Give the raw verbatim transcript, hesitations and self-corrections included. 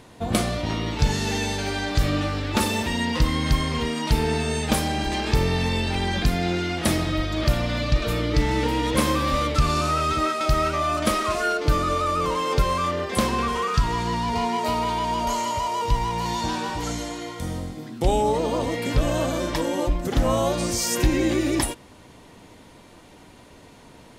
Bog nam oprosti